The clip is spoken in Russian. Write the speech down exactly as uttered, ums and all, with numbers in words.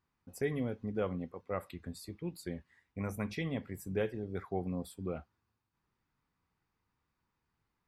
оценивает недавние поправки к Конституции и назначение Председателя Верховного Суда.